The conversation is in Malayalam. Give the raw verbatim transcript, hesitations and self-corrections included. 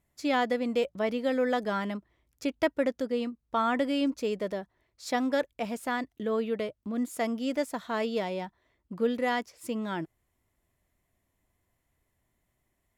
യാദവിന്റെ വരികളുള്ള ഗാനം ചിട്ടപ്പെടുത്തുകയും പാടുകയും ചെയ്തത് ശങ്കർ എഹ്സാൻ ലോയ്യുടെ മുൻ സംഗീതസഹായിയായ ഗുൽരാജ് സിങ്ങാണ്.